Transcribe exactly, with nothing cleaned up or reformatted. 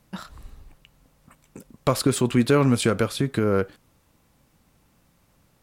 Parce que sur Twitter, je me suis aperçu que